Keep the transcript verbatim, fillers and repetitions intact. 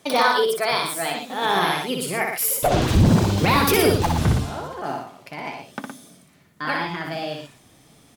The dog eats grass, right? Ah, uh, you jerks. Round two. Oh, okay. I have a